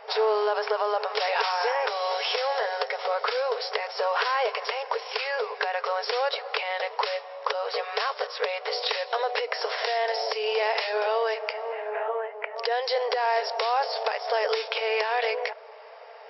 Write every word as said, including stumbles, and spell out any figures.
Jewel lovers level up and play hard. Single human looking for a crew. Stand so high I can tank with you. Got a glowing sword you can't equip. Close your mouth, let's raid this trip. I'm a pixel fantasy, yeah, heroic. Dungeon dives, boss fights slightly chaotic.